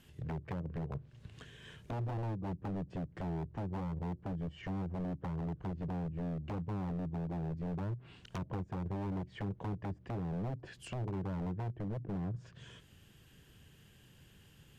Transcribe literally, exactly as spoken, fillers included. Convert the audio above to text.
de cœur d'Europe. On parle de politique, pouvoir, opposition, voulue par le président du Gabon, Ali Bongo Ondimba, après sa réélection contestée en août, s'ouvrira le vingt-huit mars.